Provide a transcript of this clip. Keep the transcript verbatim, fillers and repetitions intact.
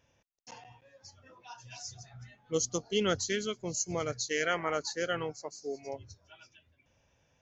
Lo stoppino acceso consuma la cera, ma la cera non fa fumo.